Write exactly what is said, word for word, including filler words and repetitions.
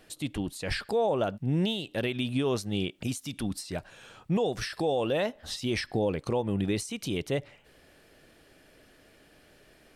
Институция. Школа не религиозная институция. Но в школе, все школы, кроме университета,